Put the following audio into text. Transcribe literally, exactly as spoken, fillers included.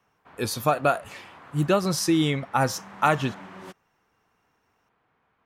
It's the fact that he doesn't seem as agitated.